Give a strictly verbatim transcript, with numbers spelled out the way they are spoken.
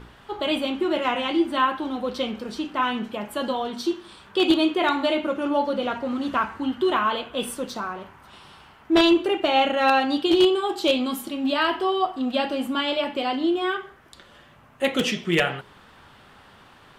O per esempio verrà realizzato un nuovo centro città in Piazza Dolci, che diventerà un vero e proprio luogo della comunità culturale e sociale. Mentre per Nichelino c'è il nostro inviato, inviato Ismaele, a te la linea. Eccoci qui, Anna.